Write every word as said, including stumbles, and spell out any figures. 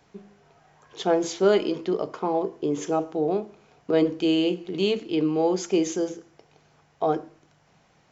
transferred into accounts in Singapore when they live in most cases on